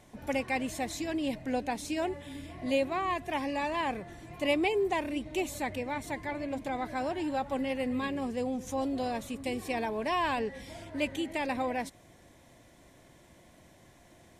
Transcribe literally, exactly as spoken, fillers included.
Precarización y explotación le va a trasladar tremenda riqueza que va a sacar de los trabajadores y va a poner en manos de un fondo de asistencia laboral, le quita las horas